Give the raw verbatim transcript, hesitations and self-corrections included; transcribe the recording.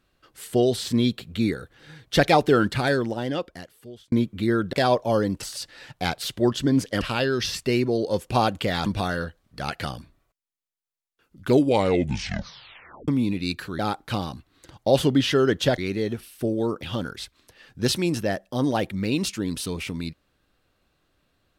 Full Sneak Gear. Check out their entire lineup at Full Sneak Gear. Check out our int- at Sportsman's entire stable of podcast empire dot com. Go Wild Community dot com. Also be sure to check created for hunters. This means that unlike mainstream social media,